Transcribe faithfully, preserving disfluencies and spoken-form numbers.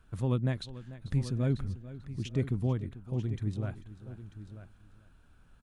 I followed next a piece of open, which Dick avoided, holding to his left.